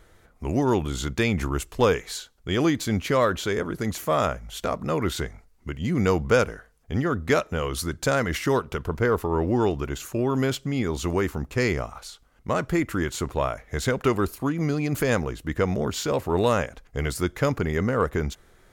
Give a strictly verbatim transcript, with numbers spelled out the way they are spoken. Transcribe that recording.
The world is a dangerous place. The elites in charge say everything's fine, stop noticing. But you know better. And your gut knows that time is short to prepare for a world that is four missed meals away from chaos. My Patriot Supply has helped over three million families become more self-reliant and is the company Americans